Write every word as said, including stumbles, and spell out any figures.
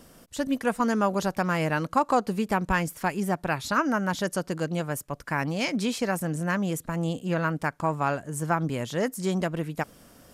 Przed mikrofonem Małgorzata Majeran-Kokot. Witam Państwa i zapraszam na nasze cotygodniowe spotkanie. Dziś razem z nami jest pani Jolanta Kowal z Wambierzyc. Dzień dobry, witam.